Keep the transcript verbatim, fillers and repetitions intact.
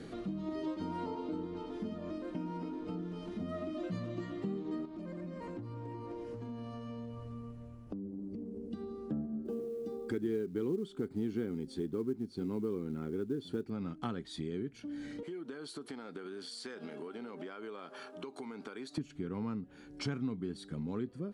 Kad je beloruska književnica i dobitnica Nobelove nagrade Svetlana Aleksijević hiljadu devetsto devedeset sedme. godine objavila dokumentaristički roman Černobiljska molitva,